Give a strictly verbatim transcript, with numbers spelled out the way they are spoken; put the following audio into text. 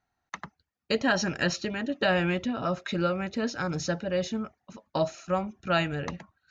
It has an estimated diameter of kilometers and a separation of from primary.